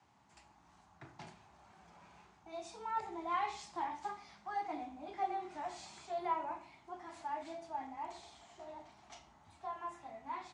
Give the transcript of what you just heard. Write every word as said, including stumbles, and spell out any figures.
E, şu malzemeler şu tarafta. Boya kalemleri, kalem tıraş şeyler var. Makaslar, cetveller, şöyle tükenmez kalemler.